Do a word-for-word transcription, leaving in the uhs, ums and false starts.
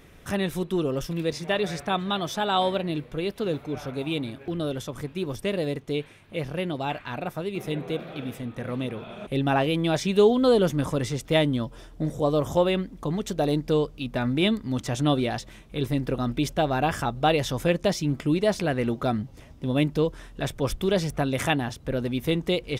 En el futuro, los universitarios están manos a la obra en el proyecto del curso que viene. Uno de los objetivos de Reverte es renovar a Rafa de Vicente y Vicente Romero. El malagueño ha sido uno de los mejores este año, un jugador joven con mucho talento y también muchas novias. El centrocampista baraja varias ofertas, incluidas la de Lucán. De momento, las posturas están lejanas, pero de Vicente es